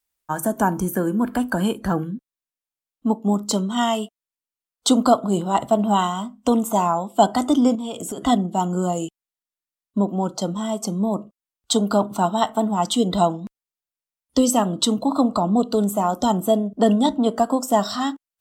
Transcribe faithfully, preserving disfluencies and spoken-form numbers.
ra toàn thế giới một cách có hệ thống. Mục một chấm hai Trung cộng hủy hoại văn hóa, tôn giáo và cắt đứt liên hệ giữa thần và người. Mục một chấm hai chấm một Trung cộng phá hoại văn hóa truyền thống. Tuy rằng Trung Quốc không có một tôn giáo toàn dân đơn nhất như các quốc gia khác,